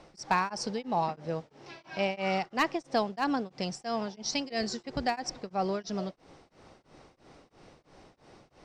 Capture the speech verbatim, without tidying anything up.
espaço do imóvel. É, na questão da manutenção, a gente tem grandes dificuldades, porque o valor de manutenção